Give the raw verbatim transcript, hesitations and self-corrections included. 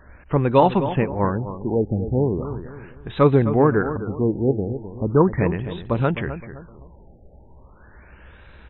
From the Gulf of Saint Lawrence to Lake Ontario, the southern border of the Great River had no tenants but hunters.